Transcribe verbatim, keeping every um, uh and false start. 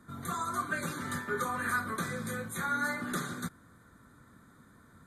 Follow me, we're gonna have a real good time.